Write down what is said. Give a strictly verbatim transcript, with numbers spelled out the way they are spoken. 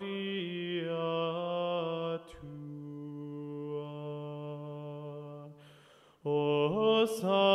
tua. O